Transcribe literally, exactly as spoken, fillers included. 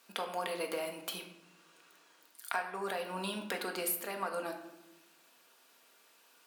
tuo amore redenti. Allora, in un impeto di estrema donazione,